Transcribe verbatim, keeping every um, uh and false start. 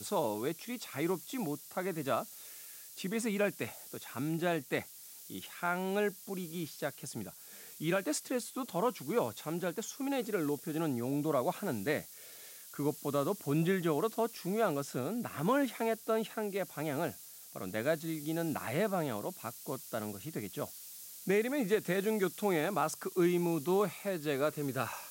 그래서 외출이 자유롭지 못하게 되자 집에서 일할 때 또 잠잘 때 이 향을 뿌리기 시작했습니다. 일할 때 스트레스도 덜어주고요. 잠잘 때 수면의 질을 높여주는 용도라고 하는데 그것보다도 본질적으로 더 중요한 것은 남을 향했던 향기의 방향을 바로 내가 즐기는 나의 방향으로 바꿨다는 것이 되겠죠. 내일이면 이제 대중교통의 마스크 의무도 해제가 됩니다.